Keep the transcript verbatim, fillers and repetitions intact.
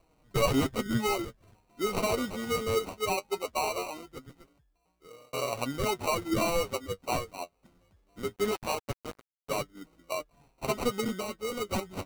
ये सभी वाले ये सारी चीजें मैं इसलिए आपको बता रहा हूँ कि हमने उठा लिया है समझदार साथ, लेकिन राजनीति के साथ सबसे बड़ी बात है ना